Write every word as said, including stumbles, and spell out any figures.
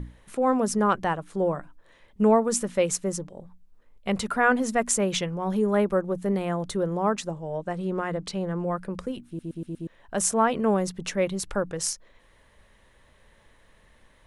Form was not that of Flora, nor was the face visible. And to crown his vexation while he labored with the nail to enlarge the hole that he might obtain a more complete view, a slight noise betrayed his purpose.